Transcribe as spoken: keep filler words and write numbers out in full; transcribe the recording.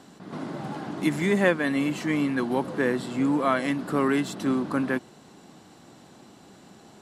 If you have an issue in the workplace, you are encouraged to contact